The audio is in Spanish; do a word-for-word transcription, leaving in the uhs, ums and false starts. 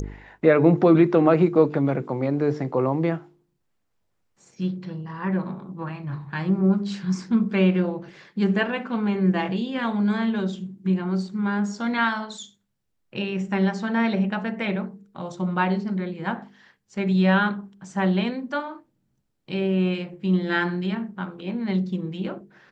¿Y algún pueblito mágico que me recomiendes en Colombia? Sí, claro. Bueno, hay muchos, pero yo te recomendaría uno de los, digamos, más sonados. Eh, está en la zona del eje cafetero, o son varios en realidad. Sería Salento, eh, Finlandia también, en el Quindío.